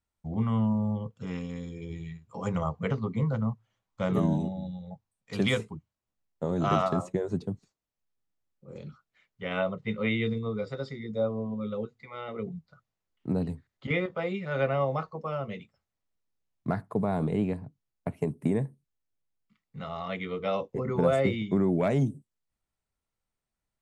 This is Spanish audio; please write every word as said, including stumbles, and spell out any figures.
Uno, eh, hoy no me acuerdo quién ganó. El Ganó el Chelsea. Liverpool. No, el del Ah, Chelsea ganó esa Champions. bueno. Ya, Martín, hoy yo tengo que hacer, así que te hago la última pregunta. Dale. ¿Qué país ha ganado más Copa de América? Más Copa América. Argentina. No, equivocado. Eh, Brasil. Uruguay. Uruguay.